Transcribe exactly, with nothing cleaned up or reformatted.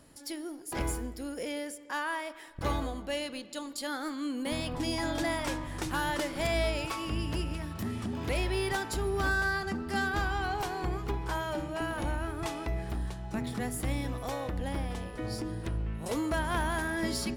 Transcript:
To sex into his eye. Come on, baby, don't you make me lay how to hey. Baby, don't you wanna go? Oh, oh. Back to the same old place. On va chez